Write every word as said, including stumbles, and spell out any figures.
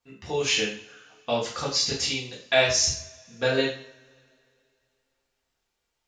portion of Konstantin S. Melanchthon's